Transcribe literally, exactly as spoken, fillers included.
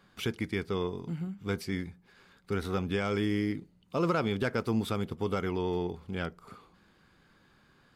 všetky tieto uh-huh. veci, ktoré sa tam diali. Ale vravím, vďaka tomu sa mi to podarilo nejak